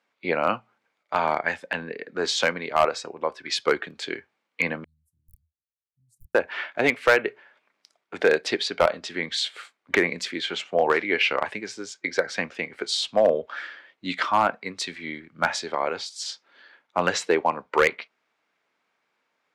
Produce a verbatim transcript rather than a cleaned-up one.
you know, uh, I th- and there's so many artists that would love to be spoken to in a. I think Fred, the tips about interviewing, getting interviews for a small radio show, I think it's this exact same thing. If it's small, you can't interview massive artists unless they want to break